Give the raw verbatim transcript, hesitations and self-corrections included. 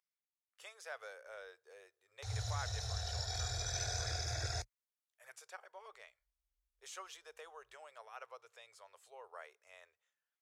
Kings have a, a, a negative five differential in terms of being, and it's a tie ball game. It shows you that they were doing a lot of other things on the floor right, and